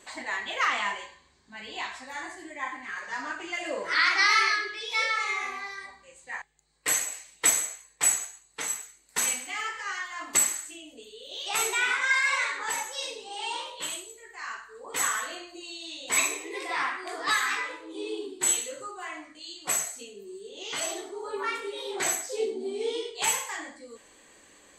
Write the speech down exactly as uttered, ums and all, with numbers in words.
అక్షరాన్ని రాయాలి. మరి అక్షరాల సూర్యుడు ఆటని ఆడదామా పిల్లలు? ఎండాకాలం వచ్చింది, ఎండుటాకు రాలింది, ఎలుగుబంటి వచ్చింది, ఎలుకను చూ